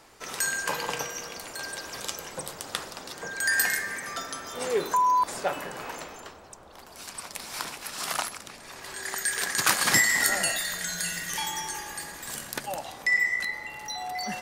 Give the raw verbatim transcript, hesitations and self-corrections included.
You sucker. Oh. Oh.